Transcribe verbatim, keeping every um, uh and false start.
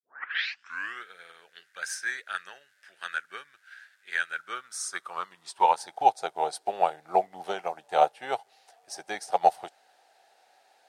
Euh, on passait un an pour un album, et un album, c'est quand même une histoire assez courte, ça correspond à une longue nouvelle en littérature, et c'était extrêmement frustrant.